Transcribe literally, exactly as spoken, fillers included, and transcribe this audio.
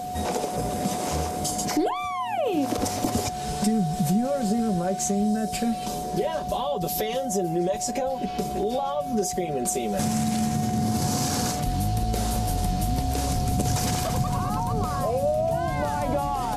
Yay! Do viewers even like seeing that trick? Yeah. Oh, the fans in New Mexico love the Screaming Seaman.